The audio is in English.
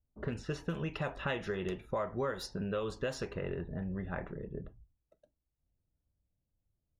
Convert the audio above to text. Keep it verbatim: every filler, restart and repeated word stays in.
consistently kept hydrated fared worse than those desiccated and rehydrated.